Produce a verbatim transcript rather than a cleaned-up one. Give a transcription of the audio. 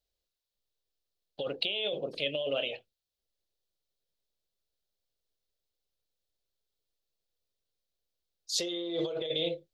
¿Por qué o por qué no lo haría? Sí, porque aquí